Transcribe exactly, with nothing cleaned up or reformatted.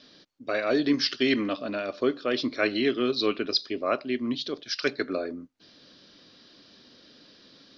Bei all dem Streben nach einer erfolgreichen Karriere sollte das Privatleben nicht auf der Strecke bleiben.